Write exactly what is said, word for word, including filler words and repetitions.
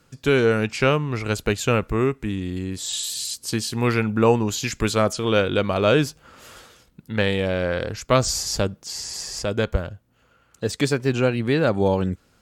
Si t'as un chum, je respecte ça un peu, puis si moi j'ai une blonde aussi, je peux sentir le, le malaise. Mais euh, je pense que ça, ça dépend. Est-ce que ça t'est déjà arrivé d'avoir une